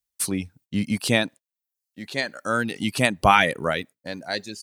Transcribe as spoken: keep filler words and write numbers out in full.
You you can't you can't earn it. You can't buy it, right? And I just